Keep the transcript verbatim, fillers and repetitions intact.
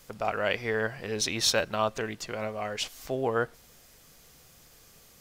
about right here is E S E T N A U thirty-two antivirus four.